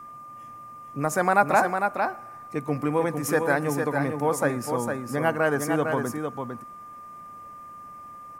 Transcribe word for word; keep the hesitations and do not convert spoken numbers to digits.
Una semana atrás, una semana atrás que cumplimos que veintisiete, cumplimos veintisiete años junto con mi esposa, y, so, y bien so, agradecido, bien agradecido por, por